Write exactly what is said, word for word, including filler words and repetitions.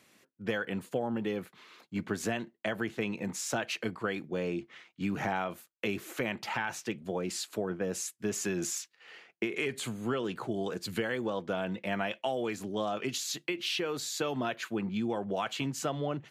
They're informative. You present everything in such a great way. You have a fantastic voice for this. This is, it's really cool. It's very well done. And I always love it. It shows so much when you are watching someone